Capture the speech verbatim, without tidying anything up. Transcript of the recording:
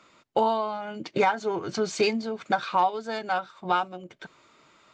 Und ja, so so Sehnsucht nach Hause, nach warmem